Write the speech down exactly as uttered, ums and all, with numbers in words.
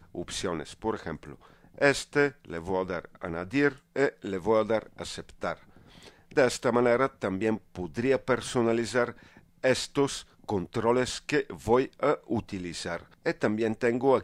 opciones. Por ejemplo, este le voy a dar añadir y le voy a dar aceptar. De esta manera también podría personalizar estos controles que voy a utilizar. Y también tengo aquí